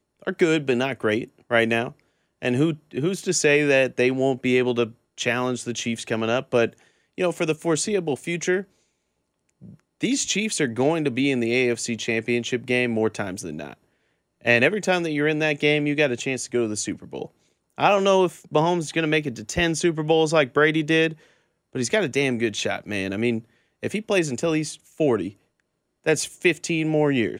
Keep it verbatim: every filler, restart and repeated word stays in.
are good, but not great right now. And who who's to say that they won't be able to challenge the Chiefs coming up? But, you know, for the foreseeable future, these Chiefs are going to be in the A F C Championship game more times than not. And every time that you're in that game, you got a chance to go to the Super Bowl. I don't know if Mahomes is going to make it to ten Super Bowls like Brady did, but he's got a damn good shot, man. I mean, if he plays until he's forty, that's fifteen more years.